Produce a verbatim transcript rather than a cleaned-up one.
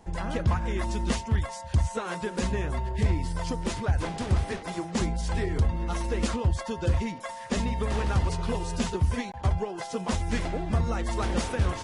Kept my ear to the streets, signed Eminem. He's triple platinum, doing fifty a week. Still, I stay close to the heat, and even when I was close to defeat, I rose to my feet. My life's like a sound.